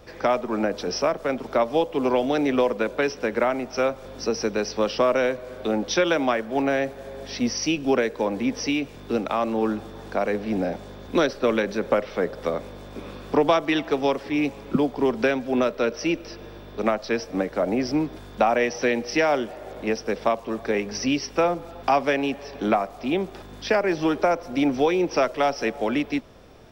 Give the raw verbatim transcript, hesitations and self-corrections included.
cadrul necesar pentru ca votul românilor de peste graniță să se desfășoare în cele mai bune și sigure condiții în anul care vine. Nu este o lege perfectă. Probabil că vor fi lucruri de îmbunătățit în acest mecanism, dar esențial este faptul că există, a venit la timp și a rezultat din voința clasei politice